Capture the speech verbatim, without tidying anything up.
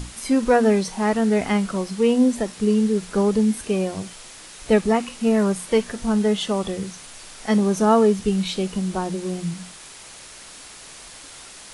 Two brothers had on their ankles wings that gleamed with golden scales. Their black hair was thick upon their shoulders, and was always being shaken by the wind.